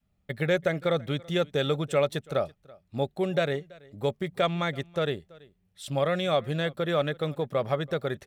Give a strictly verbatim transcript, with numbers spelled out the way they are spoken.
ହେଗଡେ ତାଙ୍କର ଦ୍ୱିତୀୟ ତେଲୁଗୁ ଚଳଚ୍ଚିତ୍ର 'ମୁକୁଣ୍ଡା'ରେ ଗୋପିକାମ୍ମା ଗୀତରେ ସ୍ମରଣୀୟ ଅଭିନୟ କରି ଅନେକଙ୍କୁ ପ୍ରଭାବିତ କରିଥିଲେ ।